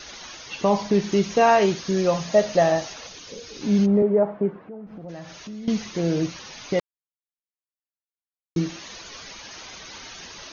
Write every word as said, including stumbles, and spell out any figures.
Je pense que c'est ça et que en fait la, une meilleure question pour la Suisse, euh,